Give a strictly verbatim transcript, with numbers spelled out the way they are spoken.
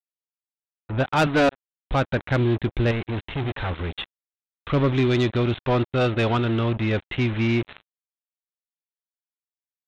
The other part that comes into play is T V coverage. Probably when you go to sponsors, they want to know, do you have T V?